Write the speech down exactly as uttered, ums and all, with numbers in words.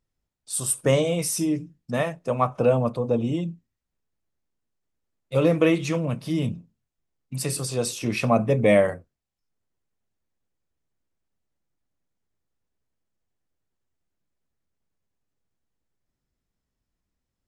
Suspense, né? Tem uma trama toda ali. Eu lembrei de um aqui, não sei se você já assistiu, chama The Bear.